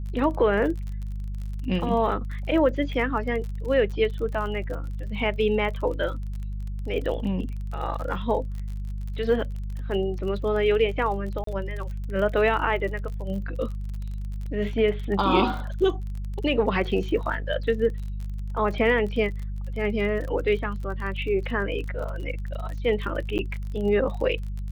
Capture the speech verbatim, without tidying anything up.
摇滚？嗯，哦，哎，我之前好像我有接触到那个就是 heavy metal 的那种，嗯，呃，然后就是很很怎么说呢，有点像我们中文那种死了都要爱的那个风格，就是歇斯底里，啊、那个我还挺喜欢的。就是哦，前两天前两天我对象说他去看了一个那个现场的 gig 音乐会，